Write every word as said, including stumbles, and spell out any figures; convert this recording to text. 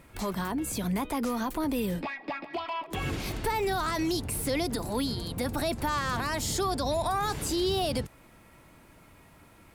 Programme sur natagora point b e. Panoramix, le druide, prépare un chaudron entier de